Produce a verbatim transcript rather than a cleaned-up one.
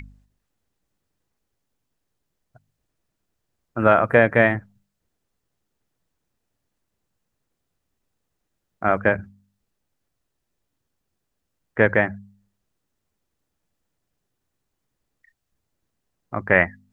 Rồi, ok ok. À, ok ok ok ok.